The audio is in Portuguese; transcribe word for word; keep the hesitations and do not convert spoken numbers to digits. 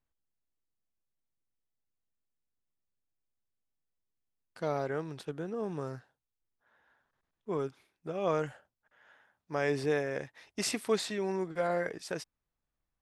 Caramba, não sabia não, mano. Pô, da hora. Mas é. E se fosse um lugar.